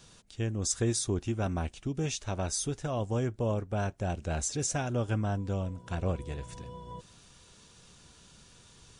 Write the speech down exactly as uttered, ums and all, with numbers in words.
که نسخه صوتی و مکتوبش توسط آوای باربد در دسترس علاقه‌مندان قرار گرفته.